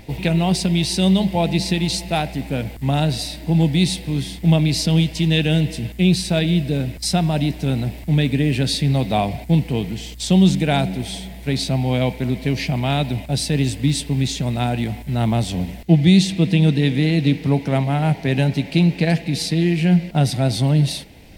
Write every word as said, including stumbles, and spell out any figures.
Porque a nossa missão não pode ser estática, mas, como bispos, uma missão itinerante, em saída samaritana, uma igreja sinodal, com todos. Somos gratos, Frei Samuel, pelo teu chamado a seres bispo missionário na Amazônia. O bispo tem o dever de proclamar perante quem quer que seja as razões